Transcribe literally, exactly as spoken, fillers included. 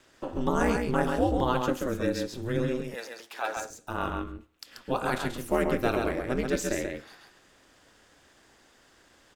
My my whole mantra for this really is because, um, well, actually, before I give that away, let me just say,